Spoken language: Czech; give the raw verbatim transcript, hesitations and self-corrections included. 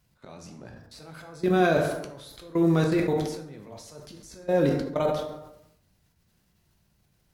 nacházíme? Se nacházíme v prostoru mezi obcemi Vlasatice, Litohrad